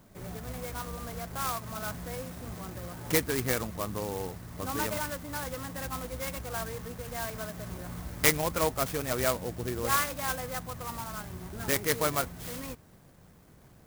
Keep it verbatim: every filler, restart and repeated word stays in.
Me llegando donde ya estaba, como a las seis cincuenta. ¿Qué te dijeron cuando, cuando no me querían decir nada, yo me enteré cuando yo llegué que la vi, vi que ella iba detenida. ¿En otras ocasiones había ocurrido ya eso? Ya ella le había puesto la mano a la niña. ¿De no, qué forma?